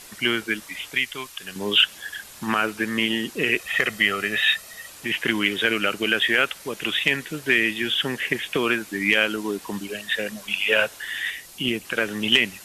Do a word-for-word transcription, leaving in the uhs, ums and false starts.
núcleos del distrito, tenemos más de mil eh, servidores distribuidos a lo largo de la ciudad. cuatrocientos de ellos son gestores de diálogo, de convivencia, de movilidad y de Transmilenio.